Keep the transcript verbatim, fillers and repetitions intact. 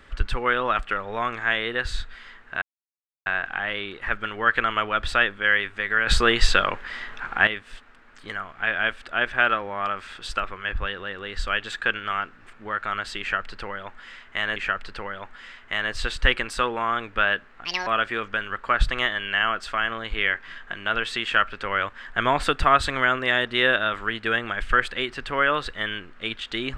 tutorial after a long hiatus. Uh, I have been working on my website very vigorously, so I've, you know, I, I've I've had a lot of stuff on my plate lately, so I just could not work on a C sharp tutorial and a C sharp tutorial, and it's just taken so long, but a lot of you have been requesting it, and now it's finally here, another C sharp tutorial. I'm also tossing around the idea of redoing my first eight tutorials in H D